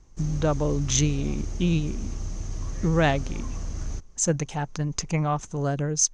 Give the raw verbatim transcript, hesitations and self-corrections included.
double G E, Raggy, said the captain, ticking off the letters.